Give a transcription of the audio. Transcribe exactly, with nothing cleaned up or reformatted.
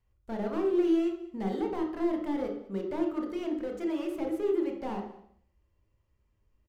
பரவாயில்லையே, நல்ல டாக்டரா இருக்காரு. மிட்டாய் கொடுத்து என் பிரச்சனையை சரி செய்து விட்டார்.